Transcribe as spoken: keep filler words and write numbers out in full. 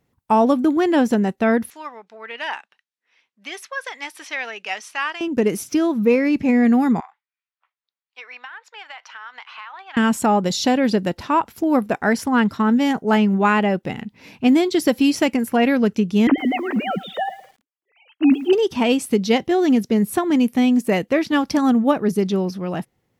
All of the windows on the third floor were boarded up. This wasn't necessarily a ghost sighting, but it's still very paranormal. It reminds me of that time that Hallie and I saw the shutters of the top floor of the Ursuline Convent laying wide open, and then just a few seconds later looked again. In any case, the Jet Building has been so many things that there's no telling what residuals were left.